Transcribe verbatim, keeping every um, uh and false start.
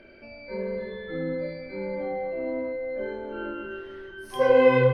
Sing